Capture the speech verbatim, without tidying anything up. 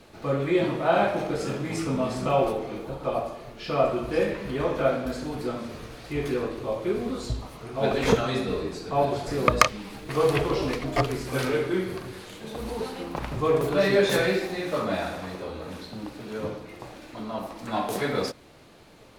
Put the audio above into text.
par vienu ēku, kas ir bīstamā stāvoklī. Tā kā šādu te jautājumu mēs lūdzam iekļaut papildus. Bet viņš nav izdalīts. Augsts cilvēks. Varbūt tošaniek mums arī spēlē. Varbūt tas jūs jau informējāt. Man nav, nav ko piebilst.